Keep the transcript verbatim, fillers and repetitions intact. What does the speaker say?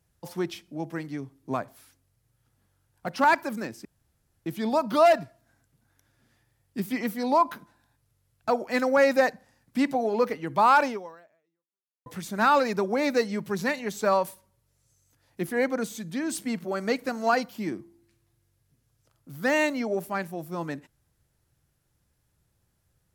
which will bring you life. Attractiveness. If you look good, if you, if you look in a way that people will look at your body or personality, the way that you present yourself, if you're able to seduce people and make them like you, then you will find fulfillment.